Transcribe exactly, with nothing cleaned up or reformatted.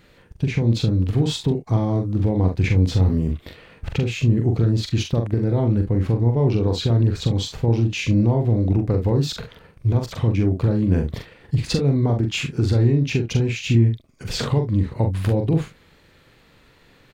tysiącem dwieście a dwoma tysiącami. Wcześniej ukraiński sztab generalny poinformował, że Rosjanie chcą stworzyć nową grupę wojsk na wschodzie Ukrainy. Ich celem ma być zajęcie części wschodnich obwodów